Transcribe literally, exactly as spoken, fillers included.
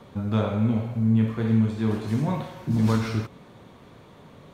Да, ну, необходимо сделать ремонт небольшой.